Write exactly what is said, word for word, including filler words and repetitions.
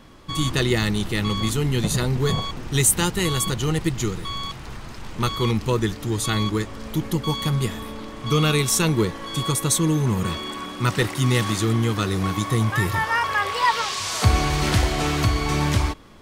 italiani che hanno bisogno di sangue, l'estate è la stagione peggiore. Ma con un po' del tuo sangue tutto può cambiare. Donare il sangue ti costa solo un'ora, ma per chi ne ha bisogno vale una vita intera.